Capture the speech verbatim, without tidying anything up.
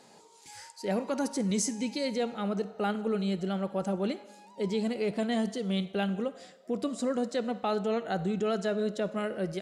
So এখন কথা হচ্ছে নিচের দিকে এই যে আমাদের প্ল্যানগুলো নিয়ে দিলাম আমরা কথা বলি। এই যে এখানে এখানে হচ্ছে মেইন প্ল্যানগুলো। প্রথম স্লট হচ্ছে আপনার পাঁচ ডলার আর দুই ডলার যাবে হচ্ছে আপনার যে